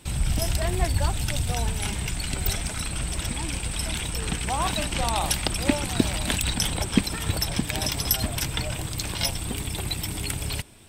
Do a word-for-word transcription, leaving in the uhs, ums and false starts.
But then the gusts will go in there. Lava dog!